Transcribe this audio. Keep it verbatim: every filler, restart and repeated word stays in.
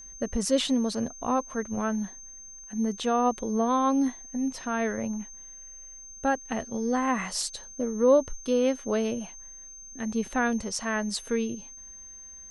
The position was an awkward one, and the job long and tiring. But at last the rope gave way, and he found his hands free.